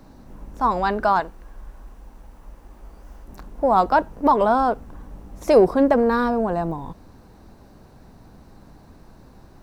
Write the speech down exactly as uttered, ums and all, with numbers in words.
สองวันก่อนผัวก็บอกเลิกสิวขึ้นเต็มหน้าไปหมดเลยหมอ